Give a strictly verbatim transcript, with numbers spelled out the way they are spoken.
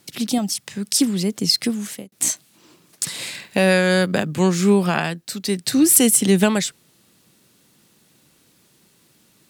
expliquer un petit peu qui vous êtes et ce que vous faites. Euh, bah, bonjour à toutes et tous, Cécile Evin. Moi, je